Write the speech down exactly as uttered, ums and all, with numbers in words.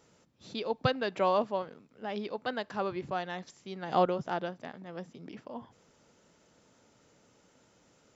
he open the drawer for like he open the cupboard before and I've seen like all those others that I've never seen before